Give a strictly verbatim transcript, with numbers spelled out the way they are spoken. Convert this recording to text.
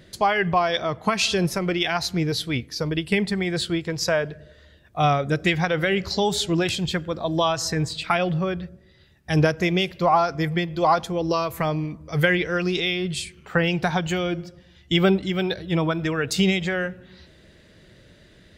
Inspired by a question somebody asked me this week. Somebody came to me this week and said uh, that they've had a very close relationship with Allah since childhood, and that they make dua, they've made dua to Allah from a very early age, praying tahajjud, even, even you know, when they were a teenager.